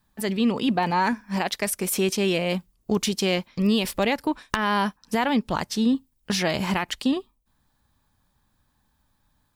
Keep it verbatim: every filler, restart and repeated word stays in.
Hádzať vinu iba na hračkárske siete je určite nie v poriadku a zároveň platí, že hračky